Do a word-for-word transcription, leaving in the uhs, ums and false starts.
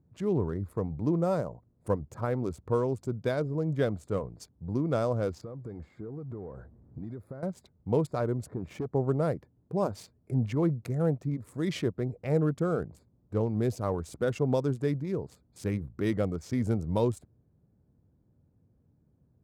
Jewelry from Blue Nile. From timeless pearls to dazzling gemstones, Blue Nile has something she'll adore. Need it fast? Most items can ship overnight. Plus, enjoy guaranteed free shipping and returns. Don't miss our special Mother's Day deals. Save big on the season's most